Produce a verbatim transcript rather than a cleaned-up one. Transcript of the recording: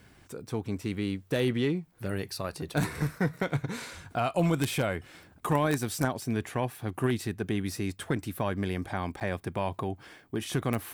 t- Talking T V debut. Very excited. uh, on with the show. Cries of snouts in the trough have greeted the B B C's twenty-five million pounds payoff debacle, which took on a